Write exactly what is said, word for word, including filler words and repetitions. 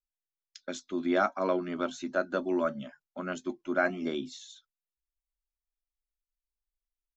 Estudià a la Universitat de Bolonya, on es doctorà en lleis.